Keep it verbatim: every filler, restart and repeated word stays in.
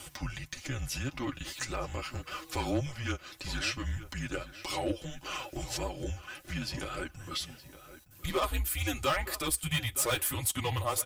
Politikern sehr deutlich klar machen, warum wir diese Schwimmbäder brauchen und warum wir sie erhalten müssen. Lieber Achim, vielen Dank, dass du dir die Zeit für uns genommen hast.